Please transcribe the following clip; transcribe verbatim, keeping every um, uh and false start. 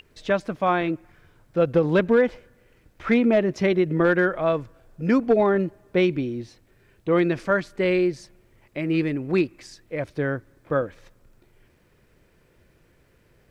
justifying the deliberate, premeditated murder of newborn babies during the first days and even weeks after birth.